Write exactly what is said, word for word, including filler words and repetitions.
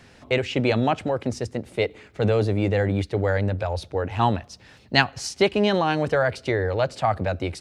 It should be a much more consistent fit for those of you that are used to wearing the Bell Sport helmets. Now, sticking in line with our exterior, let's talk about the exterior.